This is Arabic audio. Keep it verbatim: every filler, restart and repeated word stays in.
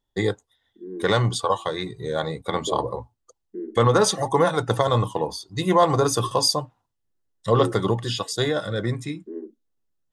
ديت. مم. كلام بصراحه ايه يعني، كلام صعب صعب. قوي. مم. فالمدارس الحكوميه احنا اتفقنا ان خلاص، تيجي بقى المدارس الخاصه. اقول لك مم. تجربتي الشخصيه، انا بنتي مم.